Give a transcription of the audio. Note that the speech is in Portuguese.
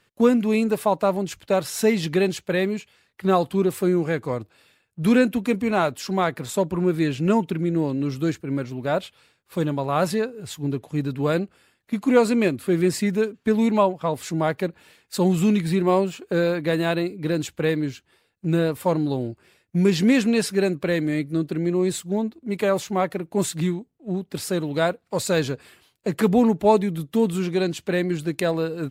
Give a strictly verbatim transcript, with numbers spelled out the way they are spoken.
quando ainda faltavam disputar seis grandes prémios, que na altura foi um recorde. Durante o campeonato, Schumacher só por uma vez não terminou nos dois primeiros lugares, foi na Malásia, a segunda corrida do ano, que curiosamente foi vencida pelo irmão, Ralf Schumacher. São os únicos irmãos a ganharem grandes prémios na Fórmula um. Mas mesmo nesse grande prémio em que não terminou em segundo, Michael Schumacher conseguiu o terceiro lugar, ou seja, acabou no pódio de todos os grandes prémios daquela